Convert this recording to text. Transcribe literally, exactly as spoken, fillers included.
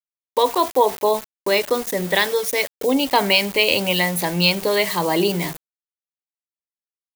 Poco a poco fue concentrándose únicamente en el lanzamiento de jabalina.